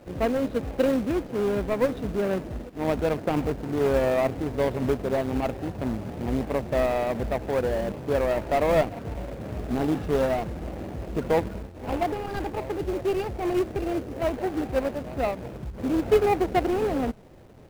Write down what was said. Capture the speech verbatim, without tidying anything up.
Поменьше трындеть и побольше делать. Ну, во-первых, сам по себе артист должен быть реальным артистом, а не просто бутафория. Это первое. Второе, наличие хитов. А я думаю, надо просто быть интересным и искренним со своей публикой, вот и все. Вести много со временем.